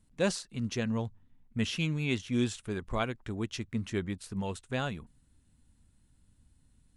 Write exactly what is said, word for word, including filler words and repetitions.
Thus, in general, machinery is used for the product to which it contributes the most value.